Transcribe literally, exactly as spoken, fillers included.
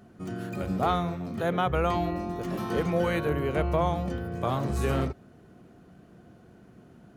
me demandait ma blonde, et moi de lui répondre, pense-y un